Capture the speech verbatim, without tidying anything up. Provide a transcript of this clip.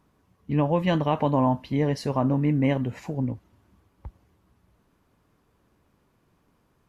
Il en reviendra pendant l'Empire et sera nommé maire de Fourneau.